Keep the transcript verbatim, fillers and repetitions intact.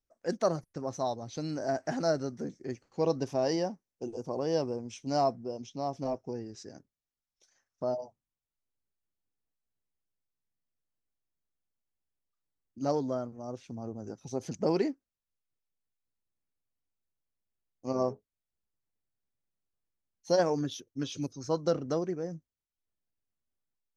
انتر هتبقى صعبة عشان احنا ضد الكرة الدفاعية الإيطالية، ب- مش بنلعب مش بنعرف نلعب كويس يعني. فلا والله انا ما اعرفش المعلومة دي، خاصة في الدوري. اه صحيح، هو مش مش متصدر دوري باين.